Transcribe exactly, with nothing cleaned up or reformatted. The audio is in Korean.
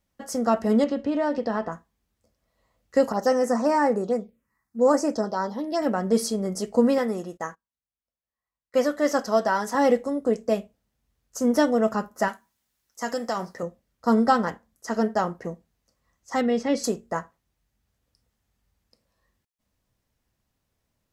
가르침과 변혁이 필요하기도 하다. 그 과정에서 해야 할 일은 무엇이 더 나은 환경을 만들 수 있는지 고민하는 일이다. 계속해서 더 나은 사회를 꿈꿀 때 진정으로 각자 작은 따옴표, 건강한 작은 따옴표, 삶을 살 수 있다.